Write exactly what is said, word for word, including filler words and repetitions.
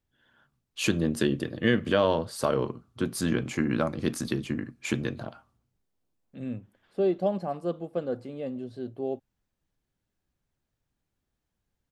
训练这一点的，因为比较少有就资源去让你可以直接去训练它。嗯，所以通常这部分的经验就是多